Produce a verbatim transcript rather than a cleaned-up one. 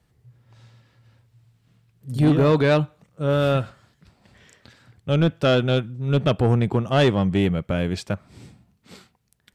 You go, girl. Öö, no, nyt, tää, no nyt mä puhun niin kuin aivan viime päivistä.